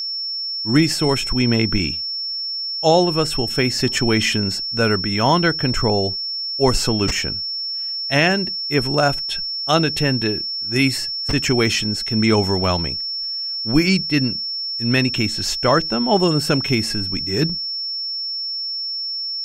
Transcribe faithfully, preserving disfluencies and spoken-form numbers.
resourced we may be, all of us will face situations that are beyond our control or solution. And if left unattended, these situations can be overwhelming. We didn't, in many cases, start them, although in some cases we did.